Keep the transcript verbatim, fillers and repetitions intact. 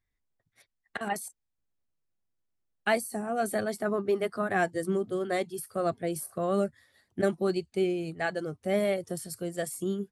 As, as salas, elas estavam bem decoradas, mudou, né, de escola para escola, não pôde ter nada no teto, essas coisas assim.